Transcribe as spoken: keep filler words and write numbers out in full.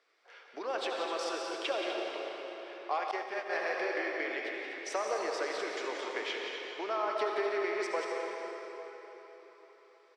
Bunu açıklaması iki ayı buldu. A K P M H P Büyük Birlik, sandalye sayısı üç yüz otuz beş. Buna A K P'li Meclis Başkanı